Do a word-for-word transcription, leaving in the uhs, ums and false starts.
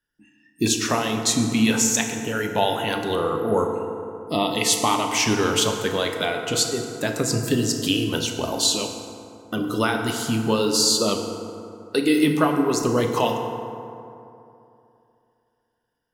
is trying to be a secondary ball handler or uh, a spot-up shooter or something like that. Just it, that doesn't fit his game as well. So I'm glad that he was... Uh, like it, it probably was the right call.